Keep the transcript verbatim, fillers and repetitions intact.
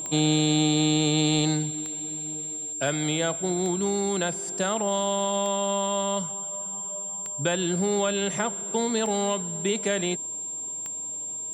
أم يقولون افتراه بل هو الحق من ربك لتنذر